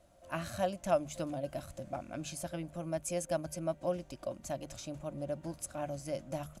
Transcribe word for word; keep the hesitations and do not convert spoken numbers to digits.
ახალი თავმჯდომარე გახდება. Ამის შესახებ ინფორმაციას გამოცემა პოლიტიკომ საკითხში ინფორმირებულ წყაროზე